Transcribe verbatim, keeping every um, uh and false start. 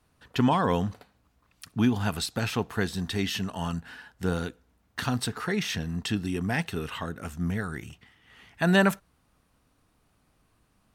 Tomorrow, we will have a special presentation on the consecration to the Immaculate Heart of Mary. And then, of